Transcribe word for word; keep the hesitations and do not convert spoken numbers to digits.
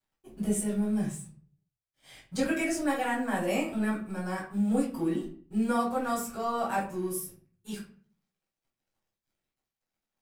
de ser mamás. Yo creo que eres una gran madre, una mamá muy cool. No conozco a tus hijos.